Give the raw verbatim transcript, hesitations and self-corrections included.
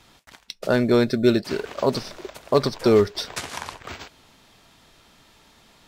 I'm going to build it out of out of dirt.